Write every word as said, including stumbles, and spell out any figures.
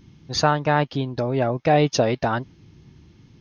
行山街見到有雞仔蛋